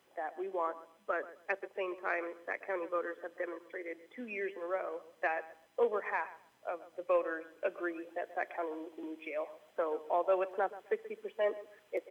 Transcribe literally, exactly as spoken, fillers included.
that we want. But at the same time, Sac County voters have demonstrated two years in a row that over half of the voters agree that Sac County needs a new jail. So although it's not sixty percent, it's